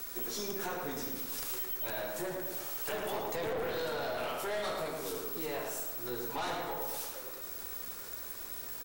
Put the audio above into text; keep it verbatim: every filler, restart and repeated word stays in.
the key carpentry. Uh, temp temple, temple, uh, Fremont temple. Yes. The Michael.